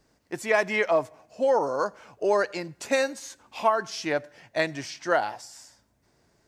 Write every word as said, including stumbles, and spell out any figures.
It's the idea of horror or intense hardship and distress.